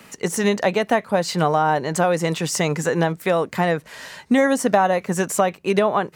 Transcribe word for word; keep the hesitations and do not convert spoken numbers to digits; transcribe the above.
It's an, I get that question a lot, and it's always interesting because, and I feel kind of nervous about it because it's like you don't want